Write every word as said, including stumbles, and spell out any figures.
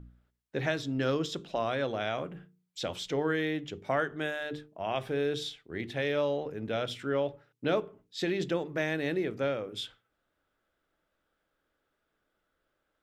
that has no supply allowed? Self-storage, apartment, office, retail, industrial. Nope, cities don't ban any of those.